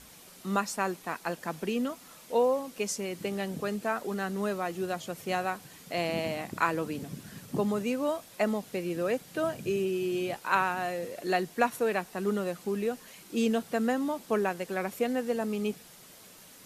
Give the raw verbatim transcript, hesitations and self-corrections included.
más alta al caprino o que se tenga en cuenta una nueva ayuda asociada eh, al ovino. Como digo, hemos pedido esto y a, la, el plazo era hasta el uno de julio y nos tememos por las declaraciones de la ministra